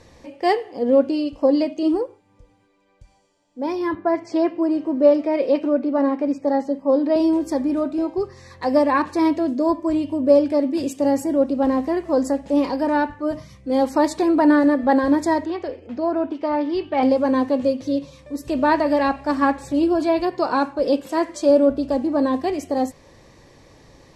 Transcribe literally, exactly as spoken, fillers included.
कर रोटी खोल लेती हूँ। मैं यहाँ पर छह पूरी को बेलकर एक रोटी बनाकर इस तरह से खोल रही हूँ सभी रोटियों को। अगर आप चाहें तो दो पूरी को बेलकर भी इस तरह से रोटी बनाकर खोल सकते हैं। अगर आप फर्स्ट टाइम बनाना बनाना चाहती हैं तो दो रोटी का ही पहले बनाकर देखिए। उसके बाद अगर आपका हाथ फ्री हो जाएगा तो आप एक साथ छह रोटी का भी बनाकर इस तरह से